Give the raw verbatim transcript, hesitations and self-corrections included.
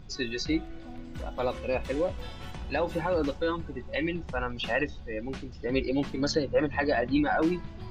جيسي فعلا بطريقه حلوه. لو في حاجه اضافيه ممكن تتعمل فانا مش عارف ممكن تتعمل ايه، ممكن مثلا يتعمل حاجه قديمه قوي